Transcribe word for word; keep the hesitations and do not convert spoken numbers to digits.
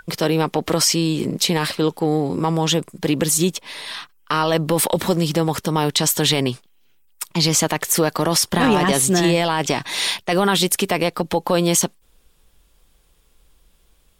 ktorý ma poprosí, či na chvíľku ma môže pribrzdiť, alebo v obchodných domoch to majú často ženy. Že sa tak chcú ako rozprávať no, a zdieľať. A tak ona vždycky tak ako pokojne sa